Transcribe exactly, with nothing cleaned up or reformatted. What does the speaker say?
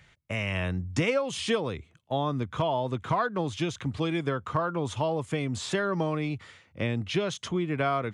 and Dale Schilly on the call. The Cardinals just completed their Cardinals Hall of Fame ceremony and just tweeted out a